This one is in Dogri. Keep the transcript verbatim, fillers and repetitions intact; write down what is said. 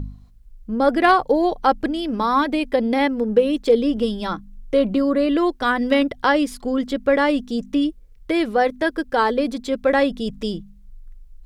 मगरा ओह् अपनी मां दे कन्नै मुंबई चली गेइयां ते ड्यूरेलो कान्वेंट हाई स्कूल च पढ़ाई कीती ते वर्तक कालेज च पढ़ाई कीती।